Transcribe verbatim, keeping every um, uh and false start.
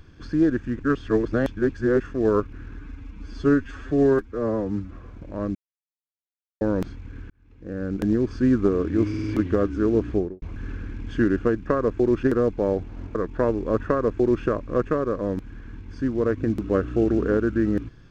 See it if you go through with ninety X dash four. Search for it um, on forums, and and you'll see the you'll see the Godzilla photo. Shoot, if I try to Photoshop it up, I'll try to probably I'll try to Photoshop I'll try to um see what I can do by photo editing.